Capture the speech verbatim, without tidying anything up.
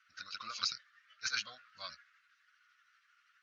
Tego tylko dla forsy. Jesteś bałwany.